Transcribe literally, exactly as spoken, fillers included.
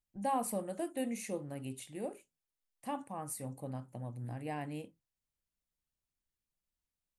Daha sonra da dönüş yoluna geçiliyor. Tam pansiyon konaklama bunlar. Yani